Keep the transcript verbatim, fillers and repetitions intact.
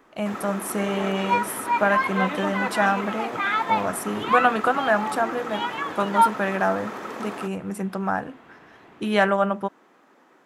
Entonces, para que no te dé mucha hambre o así. Bueno, a mí cuando me da mucha hambre me pongo súper grave de que me siento mal y ya luego no puedo